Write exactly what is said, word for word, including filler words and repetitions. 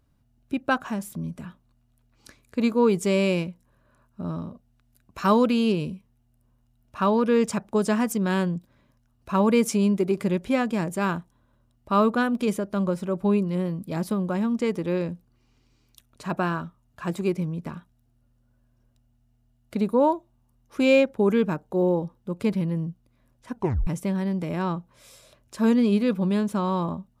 핍박하였습니다. 그리고 이제 어, 바울이 바울을 잡고자 하지만 바울의 지인들이 그를 피하게 하자 바울과 함께 있었던 것으로 보이는 야손과 형제들을 잡아 가두게 됩니다. 그리고 후에 보를 받고 놓게 되는 사건이 발생하는데요. 저희는 이를 보면서